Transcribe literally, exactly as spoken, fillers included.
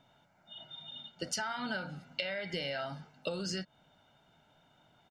The town of Airedale owes its